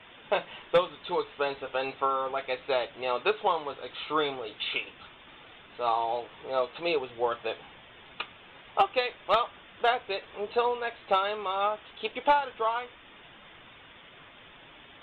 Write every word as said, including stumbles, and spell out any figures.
those are too expensive, and for, like I said, you know, this one was extremely cheap. So, you know, to me it was worth it. Okay, well, that's it. Until next time, uh, keep your powder dry.